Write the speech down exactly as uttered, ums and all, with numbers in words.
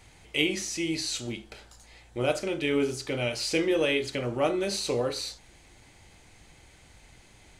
A C sweep. What that's going to do is it's going to simulate, it's going to run this source,